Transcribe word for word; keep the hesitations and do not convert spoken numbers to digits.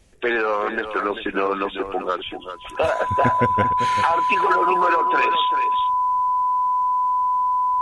Pero Néstor, no se, no, no se ponga así. Artículo número tres.